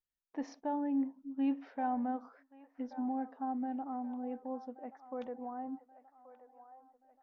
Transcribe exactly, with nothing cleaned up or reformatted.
The spelling "Liebfraumilch" is more common on labels of exported wine.